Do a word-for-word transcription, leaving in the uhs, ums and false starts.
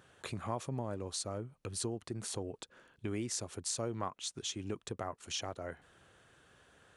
Walking half a mile or so, absorbed in thought, Louise suffered so much that she looked about for Shadow.